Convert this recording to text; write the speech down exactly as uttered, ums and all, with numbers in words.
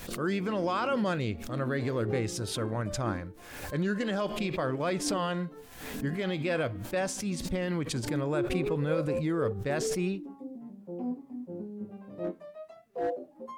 or even a lot of money on a regular basis or one time. And you're going to help keep our lights on. You're going to get a besties pin, which is going to let people know that you're a bestie.